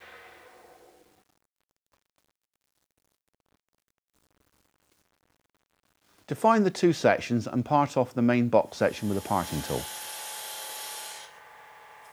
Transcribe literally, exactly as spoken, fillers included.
Define the two sections and part off the main box section with a parting tool.